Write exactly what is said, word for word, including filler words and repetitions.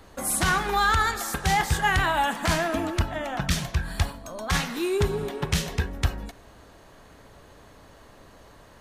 Someone special like you.